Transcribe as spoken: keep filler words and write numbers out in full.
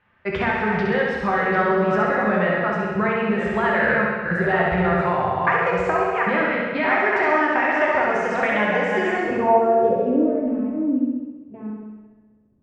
Catherine Deneuve's part and all of these other women writing this letter is a bad P R call. I think so, yeah. Yeah, yeah. I would tell them if I was their publicist right now, this isn't your